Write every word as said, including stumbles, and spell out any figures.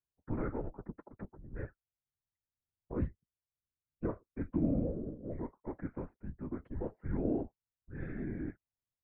ドライバーの方とか特にね。はい。じゃあ、えっと、音楽かけさせていただきますよ。えー